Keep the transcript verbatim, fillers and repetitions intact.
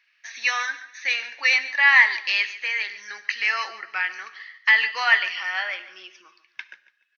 Se encuentra al este del núcleo urbano, algo alejada del mismo.